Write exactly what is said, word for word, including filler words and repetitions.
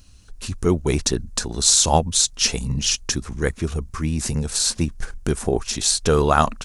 Keeper waited till the sobs changed to the regular breathing of sleep before she stole out